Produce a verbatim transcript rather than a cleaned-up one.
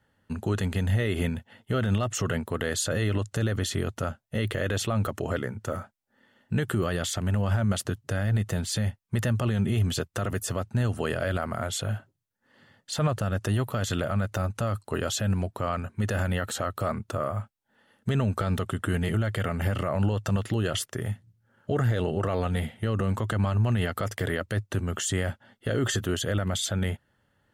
kuitenkin heihin, joiden lapsuuden kodeissa ei ollut televisiota eikä edes lankapuhelinta. Nykyajassa minua hämmästyttää eniten se, miten paljon ihmiset tarvitsevat neuvoja elämäänsä. Sanotaan, että jokaiselle annetaan taakkoja sen mukaan, mitä hän jaksaa kantaa. Minun kantokykyyni yläkerran herra on luottanut lujasti. Urheiluurallani jouduin kokemaan monia katkeria pettymyksiä ja yksityiselämässäni